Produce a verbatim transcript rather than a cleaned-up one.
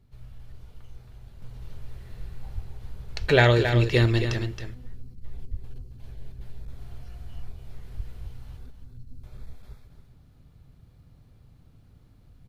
Claro, definitivamente.